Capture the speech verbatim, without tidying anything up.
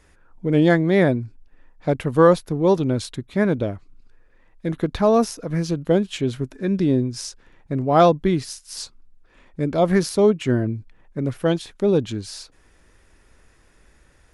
when a young man had traversed the wilderness to Canada, and could tell us of his adventures with Indians and wild beasts, and of his sojourn in the French villages.